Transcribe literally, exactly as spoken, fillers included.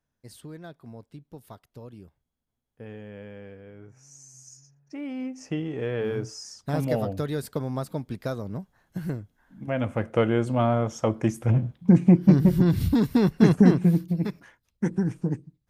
Me suena como tipo Factorio. Eh, sí, sí, Mm. es Nada, es que como, Factorio es como más complicado, ¿no? bueno, Factorio es más autista.